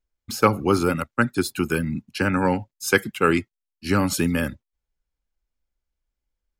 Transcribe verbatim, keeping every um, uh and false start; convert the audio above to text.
himself was an apprentice to then General Secretary Jiang Zemin.